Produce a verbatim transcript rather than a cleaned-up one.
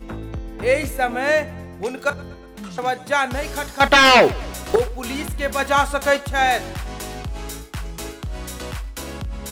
इस समय उनका दरवाजा नहीं खटखटाओ, वो पुलिस के बजा सकै छथि।